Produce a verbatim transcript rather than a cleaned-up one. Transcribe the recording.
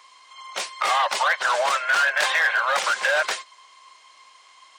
Uh, Breaker one nine, this here's a rubber duck.